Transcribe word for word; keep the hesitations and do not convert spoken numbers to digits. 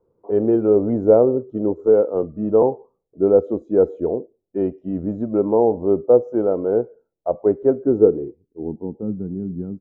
Émile Rizal qui nous fait un bilan de l'association et qui visiblement veut passer la main après quelques années. Au reportage Daniel Diaz.